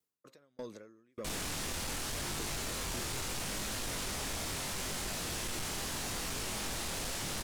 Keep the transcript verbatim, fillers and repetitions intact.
Porten a moldre l'oliva